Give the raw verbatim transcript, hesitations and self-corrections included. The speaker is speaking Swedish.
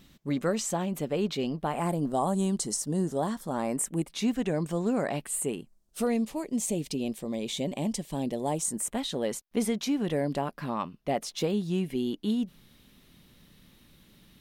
Reverse signs of aging by adding volume to smooth laugh lines with Juvederm Volure X C. For important safety information and to find a licensed specialist, visit juvederm dot com. That's J U V E